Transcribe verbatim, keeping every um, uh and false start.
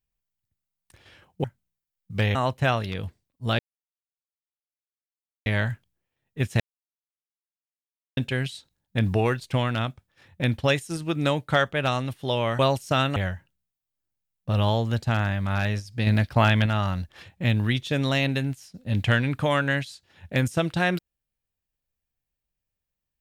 Bear. I'll tell you, like bear, it's had splinters and boards torn up and places with no carpet on the floor. Well, son, bear. But all the time I's been a climbing on and reaching landings and turning corners and sometimes